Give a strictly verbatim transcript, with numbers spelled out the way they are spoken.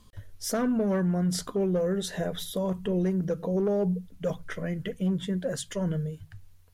Some Mormon scholars have sought to link the Kolob doctrine to ancient astronomy.